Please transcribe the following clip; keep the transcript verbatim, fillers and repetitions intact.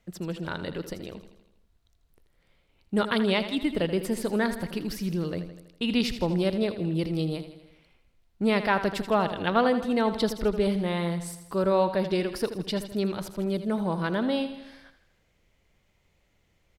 co možná nedocenil. No a nějaký ty tradice se u nás taky usídlily, i když poměrně umírněně. Nějaká ta čokoláda na Valentína občas proběhne, skoro každý rok se účastním aspoň jednoho hanami